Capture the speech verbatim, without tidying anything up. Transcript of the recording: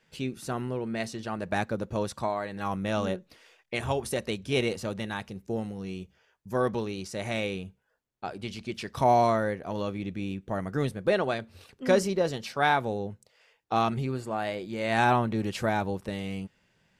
cute, some little message on the back of the postcard, and I'll mail mm-hmm. it in hopes that they get it. So then I can formally, verbally say, hey, uh, did you get your card? I would love you to be part of my groomsmen. But anyway, because mm-hmm. he doesn't travel, um, he was like, yeah, I don't do the travel thing.